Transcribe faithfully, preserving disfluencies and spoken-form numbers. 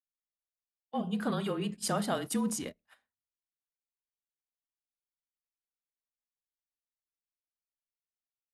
哦，你可能有一小小的纠结。